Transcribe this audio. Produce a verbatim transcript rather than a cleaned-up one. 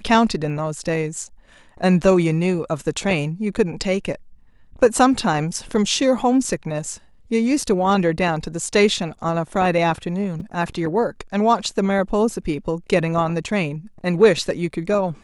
counted in those days, and though you knew of the train, you couldn't take it. But sometimes, from sheer homesickness, you used to wander down to the station on a Friday afternoon after your work and watch the Mariposa people getting on the train and wish that you could go.